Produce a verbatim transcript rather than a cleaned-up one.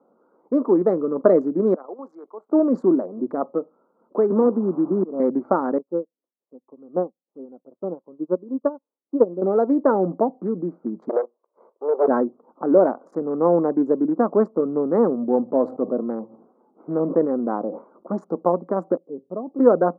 in cui vengono presi di mira usi e costumi sull'handicap, quei modi di dire e di fare che, se come me sei una persona con disabilità, ti rendono la vita un po' più difficile. Mi dirai, allora se non ho una disabilità questo non è un buon posto per me. Non te ne andare, questo podcast è proprio adatto